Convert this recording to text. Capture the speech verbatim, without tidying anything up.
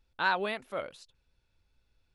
I went first.